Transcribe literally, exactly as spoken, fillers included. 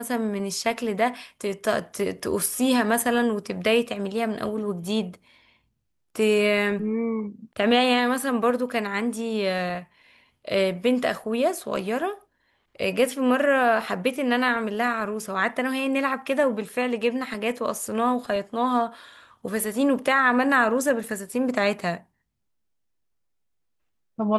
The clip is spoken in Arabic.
مثلا من الشكل ده ت- ت- ت- تقصيها مثلا وتبداي تعمليها من اول وجديد. ت- مم. تعمليها يعني مثلا. برضو كان عندي آه، آه، بنت اخويا صغيره. آه، جت في مره حبيت ان انا اعمل لها عروسه، وقعدت انا وهي نلعب كده، وبالفعل جبنا حاجات وقصيناها وخيطناها وفساتين وبتاع، عملنا عروسه بالفساتين بتاعتها. طب